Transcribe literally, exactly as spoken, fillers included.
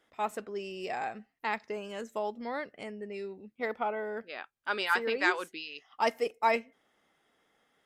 possibly uh, acting as Voldemort in the new Harry Potter. Yeah, I mean, series. I think that would be. I think I.